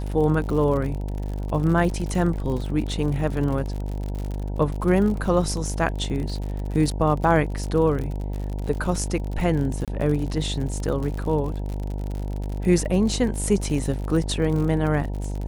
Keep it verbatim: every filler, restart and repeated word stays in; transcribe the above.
former glory, of mighty temples reaching heavenward, of grim colossal statues whose barbaric story the caustic pens of erudition still record, whose ancient cities of glittering minarets